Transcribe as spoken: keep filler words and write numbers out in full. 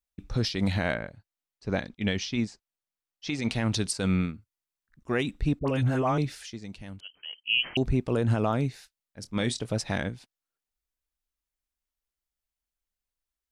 pushing her to that. You know, she's she's encountered some great people in her life. She's encountered all people in her life, as most of us have.